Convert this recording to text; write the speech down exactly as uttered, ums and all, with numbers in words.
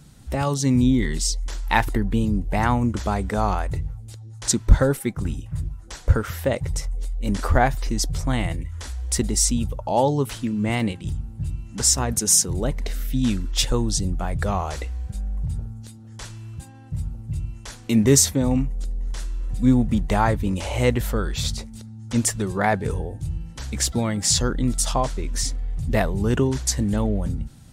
thousand years after being bound by God to perfectly perfect and craft his plan to deceive all of humanity besides a select few chosen by God. In this film, we will be diving headfirst into the rabbit hole, exploring certain topics that little to no one